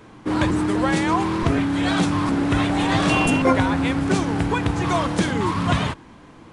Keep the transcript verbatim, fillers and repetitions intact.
It's the round. Break it up. Break it up. Guy in blue, what you gonna do?